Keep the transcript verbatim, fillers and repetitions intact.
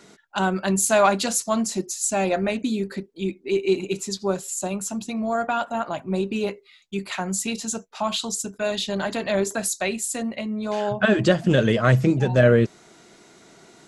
Um, and so I just wanted to say, and maybe you could, you, it, it is worth saying something more about that. Like maybe it, you can see it as a partial subversion. I don't know. Is there space in, in your? Oh, definitely. I think yeah. that there is